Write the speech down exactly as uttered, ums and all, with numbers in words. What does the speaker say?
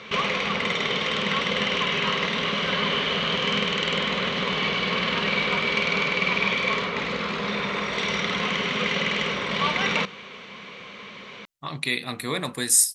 Aunque, aunque bueno, pues